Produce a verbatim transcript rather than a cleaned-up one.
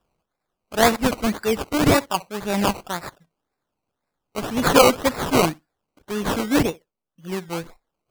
Рождественская история, похожая на сказку, посвящается всем, кто еще верит в любовь.